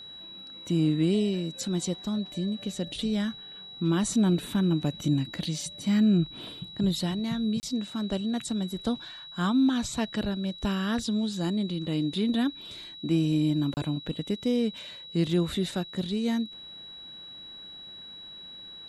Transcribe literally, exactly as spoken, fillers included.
dia hoe tsy maintsy ataony dinika satria masina ny fanambadiana kristianina ka noho izany a misy ny fandaliana tsy maintsy atao amin'ny mahasakramenta azy moa zany indrindra indrindra dia nambarao mipetratety hoe ireo fifakria